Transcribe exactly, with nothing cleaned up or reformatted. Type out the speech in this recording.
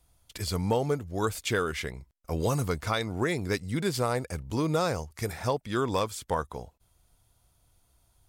is a moment worth cherishing. A one-of-a-kind ring that you design at Blue Nile can help your love sparkle.